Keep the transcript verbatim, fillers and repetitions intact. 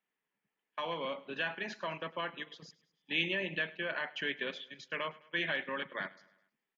However, the Japanese counterpart uses linear inductive actuators instead of free hydraulic rams.